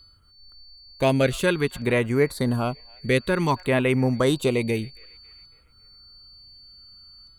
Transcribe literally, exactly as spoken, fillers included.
Commercial ਵਿੱਚ graduate Sinha ਬਿਹਤਰ ਮੌਕਿਆਂ ਲਈ ਮੁੰਬਈ ਚੱਲੀ ਗਈ.